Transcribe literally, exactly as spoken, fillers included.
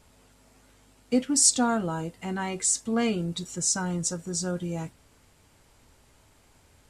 It was starlight, and I explained the signs of the zodiac.